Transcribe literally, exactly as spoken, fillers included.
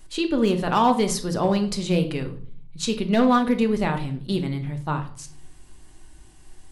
She believed that all this was owing to Jegu, and she could no longer do without him, even in her thoughts.